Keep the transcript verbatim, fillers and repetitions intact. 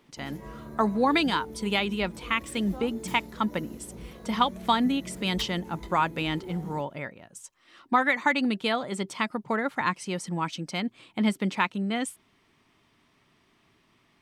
are warming up to the idea of taxing big tech companies to help fund the expansion of broadband in rural areas. Margaret Harding McGill is a tech reporter for Axios in Washington and has been tracking this.